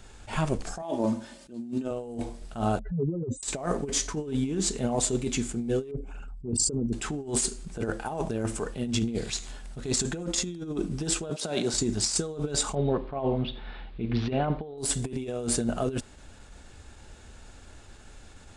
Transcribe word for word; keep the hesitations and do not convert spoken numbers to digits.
have a problem, you'll know uh, kind of where to start, which tool to use, and also get you familiar with some of the tools that are out there for engineers. Okay, so go to this website, you'll see the syllabus, homework problems, examples, videos, and other